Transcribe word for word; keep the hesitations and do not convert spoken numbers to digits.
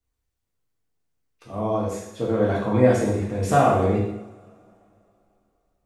Oh, es- yo creo que las comidas es indispensable, ¿viste?